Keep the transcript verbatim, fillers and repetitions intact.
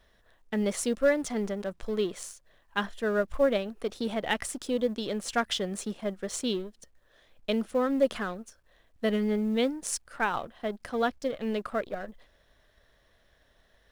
and the superintendent of police, after reporting that he had executed the instructions he had received, informed the count that an immense crowd had collected in the courtyard